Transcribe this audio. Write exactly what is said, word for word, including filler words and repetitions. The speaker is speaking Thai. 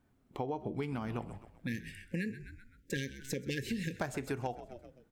เพราะว่าผมวิ่งน้อยลงนะเพราะฉะนั้นจากสัปดาห์ที่ แปดสิบจุดหก